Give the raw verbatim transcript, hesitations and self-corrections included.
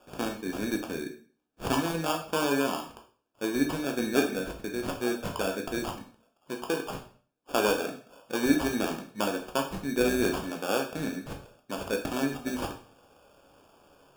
Francis indicated. Can I not follow on? A reason of indebtedness to this first dilatation. The fifth, however, a reason known by the Foxton derivation of our opinions must at times be